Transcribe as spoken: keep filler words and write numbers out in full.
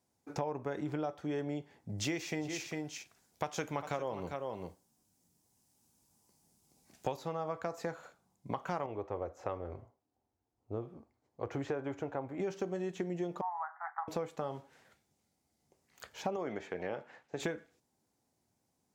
torbę i wylatuje mi dziesięć paczek makaronu. makaronu. Po co na wakacjach makaron gotować samemu? No, oczywiście ta dziewczynka mówi, jeszcze będziecie mi dziękować, coś tam. Szanujmy się, nie? W sensie,